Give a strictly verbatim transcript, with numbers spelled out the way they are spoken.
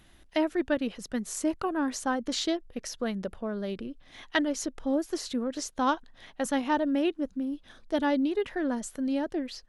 "Everybody has been sick on our side the ship," explained the poor lady, "and I suppose the stewardess thought, as I had a maid with me, that I needed her less than the others.